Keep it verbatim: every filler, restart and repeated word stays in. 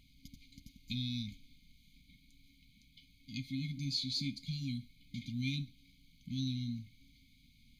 Uh, if you look at this, you see its color with the red. Um,